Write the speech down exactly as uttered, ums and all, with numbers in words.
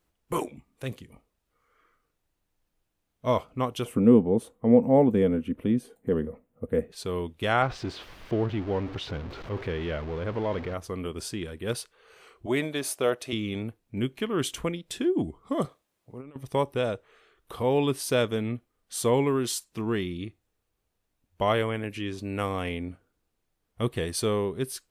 Boom. Thank you. Oh, not just renewables. I want all of the energy, please. Here we go. Okay, so gas is forty-one percent. Okay, yeah, well, they have a lot of gas under the sea, I guess. Wind is thirteen. Nuclear is twenty-two. Huh. I would have never thought that. Coal is seven. Solar is three. Bioenergy is nine. Okay, so it's